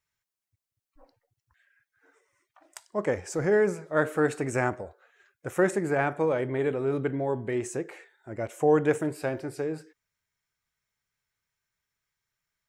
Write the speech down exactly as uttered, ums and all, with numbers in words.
Okay, so here's our first example. The first example, I made it a little bit more basic. I got four different sentences.